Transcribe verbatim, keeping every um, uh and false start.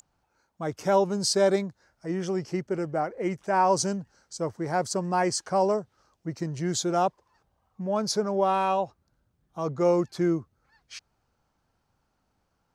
My Kelvin setting, I usually keep it at about eight thousand. So if we have some nice color, we can juice it up. Once in a while, I'll go to